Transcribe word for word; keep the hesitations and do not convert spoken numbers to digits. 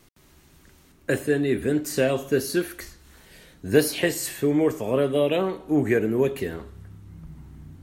A-t-an iban tesɛiḍ taseft d asḥissef umi ur teɣriḍ ara ugar n wakka.